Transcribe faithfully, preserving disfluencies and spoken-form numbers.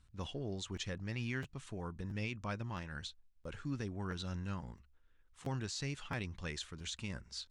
the holes, which had many years before been made by the miners, but who they were is unknown, formed a safe hiding place for their skins.